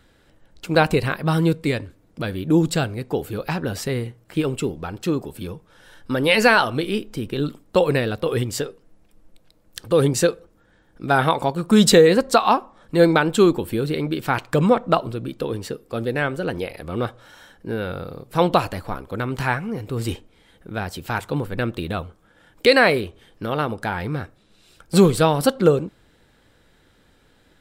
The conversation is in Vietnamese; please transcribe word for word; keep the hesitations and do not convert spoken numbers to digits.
Chúng ta thiệt hại bao nhiêu tiền bởi vì đu trần cái cổ phiếu ép lờ xê khi ông chủ bán chui cổ phiếu. Mà nhẽ ra ở Mỹ thì cái tội này là tội hình sự. Tội hình sự. Và họ có cái quy chế rất rõ. Nếu anh bán chui cổ phiếu thì anh bị phạt cấm hoạt động rồi bị tội hình sự. Còn Việt Nam rất là nhẹ, phải không nào? Phong tỏa tài khoản có năm tháng thì thua gì. Và chỉ phạt có một phẩy năm tỷ đồng. Cái này nó là một cái mà rủi ro rất lớn.